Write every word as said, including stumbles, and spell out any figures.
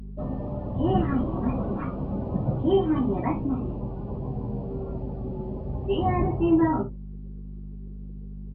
ジェーアール 線は